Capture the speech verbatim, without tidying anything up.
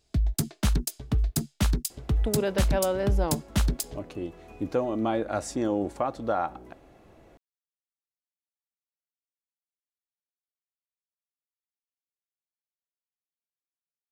daquela lesão. Ok. Então, mas assim, o fato da